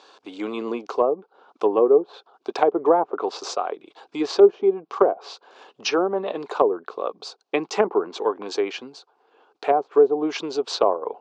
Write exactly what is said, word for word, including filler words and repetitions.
The Union League Club, the Lotos, the Typographical Society, the Associated Press, German and colored clubs, and temperance organizations passed resolutions of sorrow,